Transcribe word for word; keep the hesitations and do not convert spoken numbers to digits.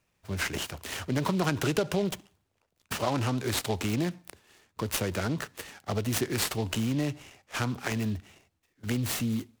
und schlechter. Und dann kommt noch ein dritter Punkt. Frauen haben Östrogene, Gott sei Dank, aber diese Östrogene haben einen, wenn sie